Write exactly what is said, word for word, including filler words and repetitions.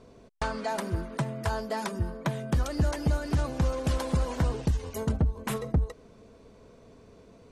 Calm down, calm down. No, no, no, no.